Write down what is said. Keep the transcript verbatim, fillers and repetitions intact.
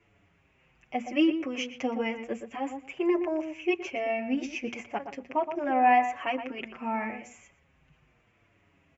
As we push towards a sustainable future, we should start to popularize hybrid cars.